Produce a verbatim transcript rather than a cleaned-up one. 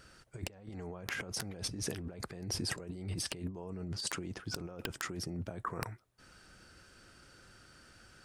A guy in a white shirt, sunglasses and black pants is riding his skateboard on the street with a lot of trees in the background.